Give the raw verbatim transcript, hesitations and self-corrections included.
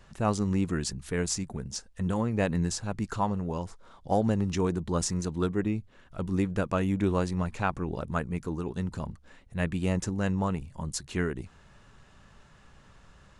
thousand livres in fair sequins, and knowing that in this happy commonwealth all men enjoy the blessings of liberty, I believed that by utilizing my capital I might make a little income, and I began to lend money on security.